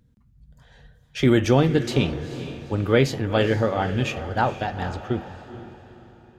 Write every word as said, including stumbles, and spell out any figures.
She rejoined the team when Grace invited her on a mission without Batman's approval.